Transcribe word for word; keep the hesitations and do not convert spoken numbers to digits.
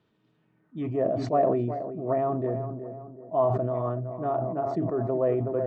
you get a slightly rounded off and on, not not super delayed, but